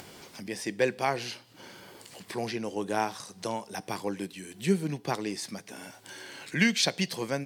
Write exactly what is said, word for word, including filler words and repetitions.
eh bien, ces belles pages pour plonger nos regards dans la parole de Dieu. Dieu veut nous parler ce matin. Luc chapitre vingt,